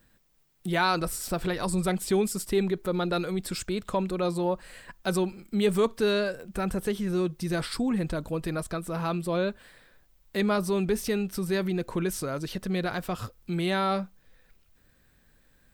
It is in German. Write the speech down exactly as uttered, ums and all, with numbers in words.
Ja, dass es da vielleicht auch so ein Sanktionssystem gibt, wenn man dann irgendwie zu spät kommt oder so. Also mir wirkte dann tatsächlich so dieser Schulhintergrund, den das Ganze haben soll, immer so ein bisschen zu sehr wie eine Kulisse. Also ich hätte mir da einfach mehr